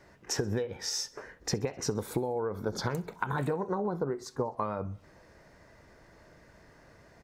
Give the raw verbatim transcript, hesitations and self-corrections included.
to this to get to the floor of the tank, and I don't know whether it's got um,